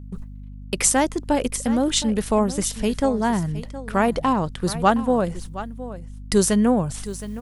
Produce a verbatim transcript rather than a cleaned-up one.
excited by its emotion before this fatal land, cried out with one voice, "To the north!"